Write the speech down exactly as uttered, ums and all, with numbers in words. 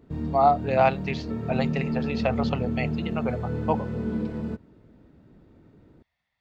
Va, le da a la inteligencia artificial resolverme esto y yo no quiero más tampoco.